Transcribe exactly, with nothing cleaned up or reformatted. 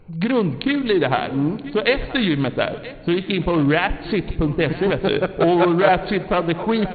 grundkul i det här. Mm. Så efter gymmet där så gick jag in på ratchit punkt se vet du. Och Ratchit hade skit